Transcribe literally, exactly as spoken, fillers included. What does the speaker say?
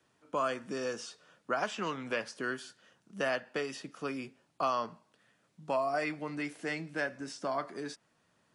by this rational investors that basically um, buy when they think that the stock is